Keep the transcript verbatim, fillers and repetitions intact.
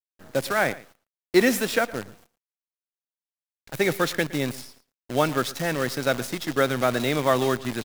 That's right. It is the shepherd. I think of First Corinthians one verse ten where he says, I beseech you, brethren, by the name of our Lord Jesus